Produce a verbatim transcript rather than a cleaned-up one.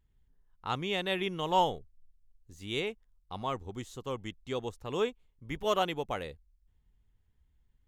আমি এনে ঋণ নলওঁ যিয়ে আমাৰ ভৱিষ্যতৰ বিত্তীয় অৱস্থালৈ বিপদ আনিব পাৰে!